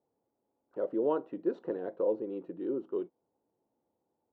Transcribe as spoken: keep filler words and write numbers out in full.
Now, if you want to disconnect, all you need to do is go